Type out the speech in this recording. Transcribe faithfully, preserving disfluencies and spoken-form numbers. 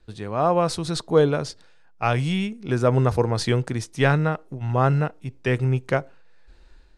Los llevaba a sus escuelas, allí les daba una formación cristiana, humana y técnica